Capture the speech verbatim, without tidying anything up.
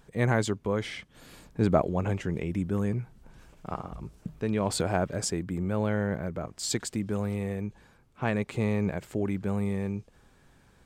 Anheuser-Busch is about one hundred eighty billion dollars. Um, then you also have S A B Miller at about sixty billion dollars, Heineken at forty billion dollars.